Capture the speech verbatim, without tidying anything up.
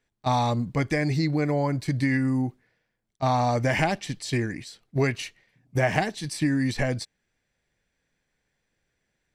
Um, but then he went on to do uh, the Hatchet series, which the Hatchet series had